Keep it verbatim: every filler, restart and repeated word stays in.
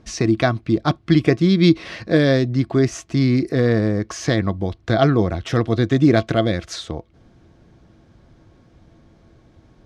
essere i campi applicativi eh, di questi eh, Xenobot? Allora, ce lo potete dire attraverso